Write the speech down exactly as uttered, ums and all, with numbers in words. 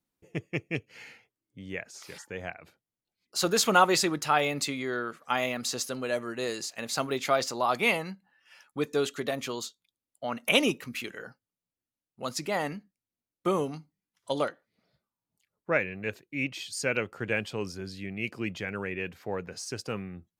Yes, yes, they have. So this one obviously would tie into your I A M system, whatever it is. And if somebody tries to log in with those credentials on any computer, once again, boom, alert. Right. And if each set of credentials is uniquely generated for the system